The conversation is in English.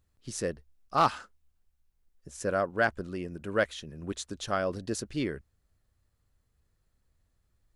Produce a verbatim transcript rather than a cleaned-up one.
He said, "Ah!" and set out rapidly in the direction in which the child had disappeared.